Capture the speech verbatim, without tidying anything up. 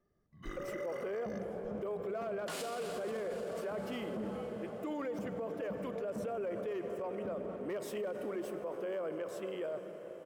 Supporters. Donc là, la salle, ça y est, c'est acquis. Et tous les supporters, toute la salle a été formidable. Merci à tous les supporters et merci à